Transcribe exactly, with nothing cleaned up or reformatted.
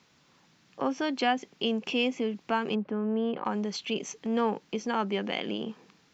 also just in case you bump into me on the streets no it's not A beer belly